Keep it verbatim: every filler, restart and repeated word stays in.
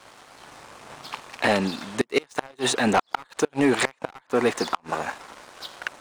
En dit eerste huis dus en daarachter, nu recht daarachter ligt het andere.